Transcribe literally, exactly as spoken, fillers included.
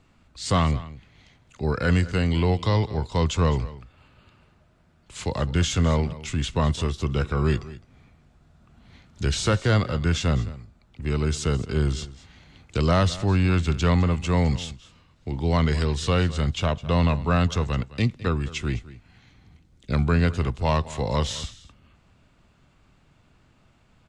song, or anything local or cultural for additional three sponsors to decorate. The second addition, V L A said, is the last four years the Gentlemen of Jones will go on the hillsides and chop down a branch of an inkberry tree and bring it to the park for us